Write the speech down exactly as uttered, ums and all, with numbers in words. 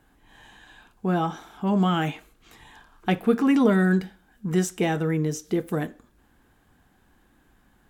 Well, oh my, I quickly learned this gathering is different.